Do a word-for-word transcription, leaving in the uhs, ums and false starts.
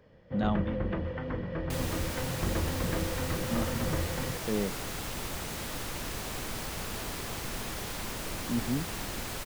Não. Aham. Sei. Uhum.